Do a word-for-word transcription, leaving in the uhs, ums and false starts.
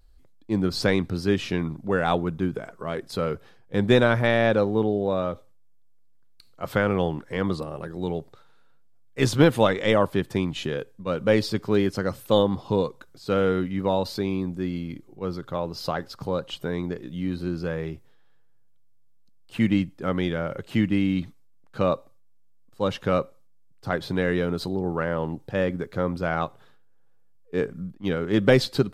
in the same position where I would do that, right? So, and then I had a little, uh, I found it on Amazon, like a little, it's meant for like A R fifteen shit, but basically it's like a thumb hook. So you've all seen the, what is it called? The Sykes clutch thing that uses a Q D, I mean, a, a Q D cup, flush cup type scenario, and it's a little round peg that comes out. It, you know, it basically to the